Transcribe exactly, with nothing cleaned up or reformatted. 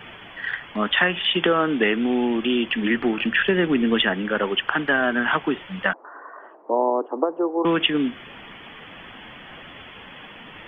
어, 차익 실현 매물이 좀 일부 좀 출회되고 있는 것이 아닌가라고 좀 판단을 하고 있습니다. 어, 전반적으로 지금